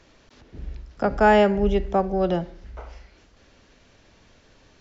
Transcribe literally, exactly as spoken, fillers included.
какая будет погода